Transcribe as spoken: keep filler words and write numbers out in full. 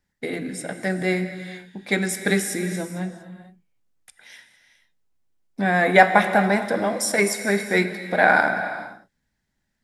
eles, atender o que eles precisam, né? Ah, e apartamento, eu não sei se foi feito para